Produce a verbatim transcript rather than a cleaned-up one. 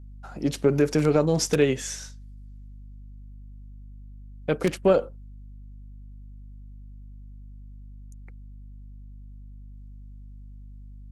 E, tipo, eu devo ter jogado uns três. É porque, tipo,